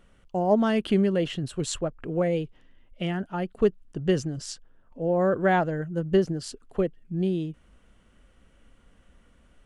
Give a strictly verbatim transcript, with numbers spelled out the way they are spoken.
All my accumulations were swept away, and I quit the business, or rather, the business quit me.